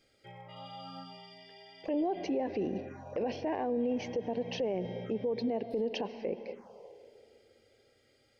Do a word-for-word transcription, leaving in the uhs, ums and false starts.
Rhyngor ti a fi, efallai awn ni eistedd ar y trên i fod yn erbyn y traffig.